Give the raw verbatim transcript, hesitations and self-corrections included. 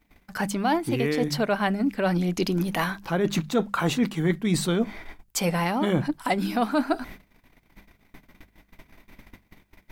하지만 세계 예. 최초로 하는 그런 일들입니다. 달에 직접 가실 계획도 있어요? 제가요? 예. 아니요.